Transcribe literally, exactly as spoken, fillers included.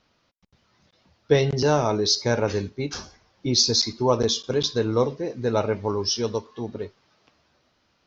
Penja a l'esquerra del pit i se situa després de l'Orde de la Revolució d'Octubre.